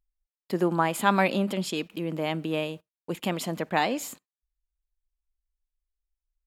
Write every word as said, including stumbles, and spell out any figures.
to do my summer internship during the M B A with Cambridge Enterprise.